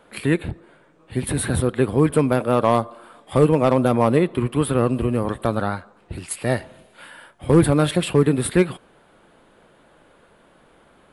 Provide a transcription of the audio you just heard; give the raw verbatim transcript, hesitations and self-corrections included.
хэлцэх асуудлыг хууль зүйн байнгаараа хоёр мың гурван tám оны дөрөвдүгээр сарын орон дөрөвний хуралдаанаараа хэлцлээ. Хууль санаачлагч хуулийн төслийг